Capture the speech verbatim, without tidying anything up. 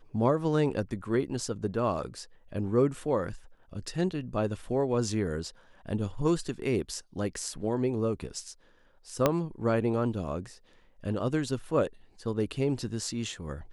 marveling at the greatness of the dogs, and rode forth, attended by the four wazirs and a host of apes like swarming locusts, some riding on dogs, and others afoot, till they came to the seashore.